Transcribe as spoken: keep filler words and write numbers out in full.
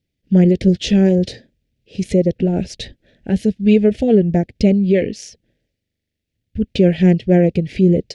"My little child," he said at last, as if we were fallen back ten years. "Put your hand where I can feel it."